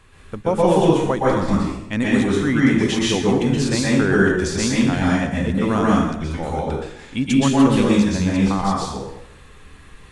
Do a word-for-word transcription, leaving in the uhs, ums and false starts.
The buffalo was quite plenty, and it was agreed that we should go into the same herd at the same time and make a run, as we called it, each one killing as many as possible.